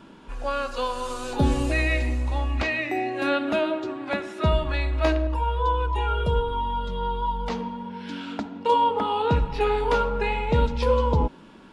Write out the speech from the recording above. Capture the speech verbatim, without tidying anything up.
Qua rồi cùng đi, cùng đi ngàn năm về sau mình vẫn có nhau. Tô màu đất trời hoang tình yêu chung.